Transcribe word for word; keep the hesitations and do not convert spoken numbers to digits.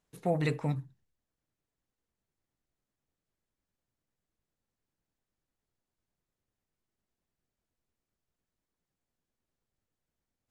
público.